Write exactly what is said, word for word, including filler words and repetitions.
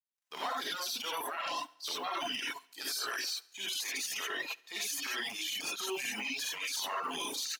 The market's no grandma, so why would you? Get serious. Choose Tasty Drink. Tasty Drink gives you the tools you need to make smarter moves.